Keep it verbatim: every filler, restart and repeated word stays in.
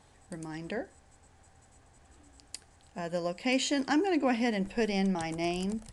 reminder. Uh, the location, I'm going to go ahead and put in my name